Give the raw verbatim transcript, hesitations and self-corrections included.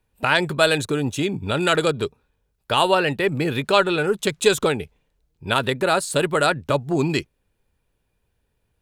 Bank balance గురించి నన్నడగొద్దు. కావాలంటే మీ రికార్డులను చెక్ చేసుకోండి. నా దగ్గర సరిపడా డబ్బు ఉంది.